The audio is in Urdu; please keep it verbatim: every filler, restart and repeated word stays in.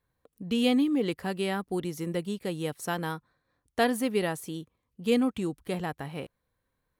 ڈی این اے میں لکھا گیا پوری زندگی کا یہ افسانہ طرز وراثی گینوٹیوپ کہلاتا ہے ۔